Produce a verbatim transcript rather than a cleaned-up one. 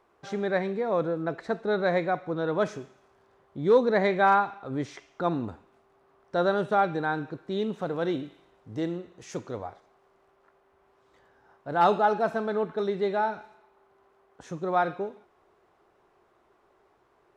राशि में रहेंगे और नक्षत्र रहेगा पुनर्वसु, योग रहेगा विष्कंभ। तदनुसार दिनांक तीन फरवरी दिन शुक्रवार। राहु काल का समय नोट कर लीजिएगा शुक्रवार को